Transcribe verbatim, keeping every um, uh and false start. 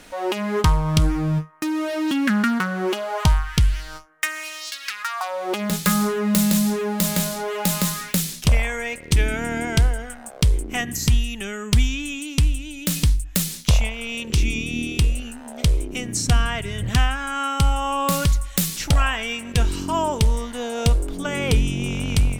Character and scenery changing inside and out, trying to hold a place.